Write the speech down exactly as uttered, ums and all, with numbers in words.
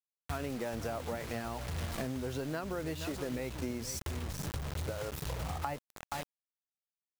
hunting guns out right now, and there's a number of issues that make these uh, I